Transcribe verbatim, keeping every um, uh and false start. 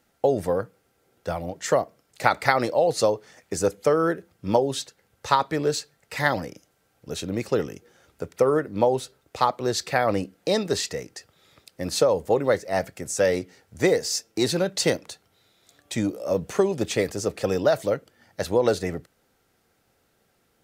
over Donald Trump. Cobb County also is the third most populous county. Listen to me clearly. The third most populous county in the state. And so voting rights advocates say this is an attempt to improve the chances of Kelly Loeffler as well as David